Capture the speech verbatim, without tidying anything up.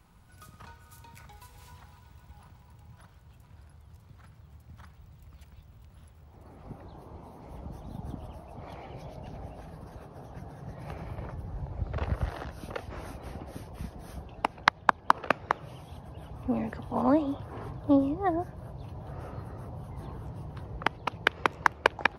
You're a good boy. Yeah.